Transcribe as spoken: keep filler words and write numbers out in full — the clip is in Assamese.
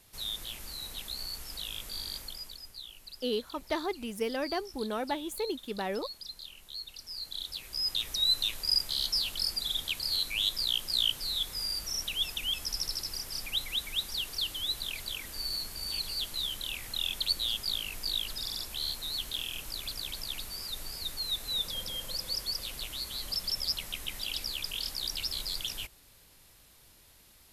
এই সপ্তাহত ডিজেলৰ দাম পুনৰ বাঢ়িছে নেকি বাৰু?